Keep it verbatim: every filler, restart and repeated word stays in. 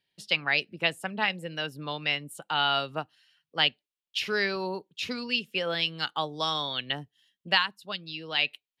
Interesting, right? Because sometimes in those moments of like true, truly feeling alone, that's when you like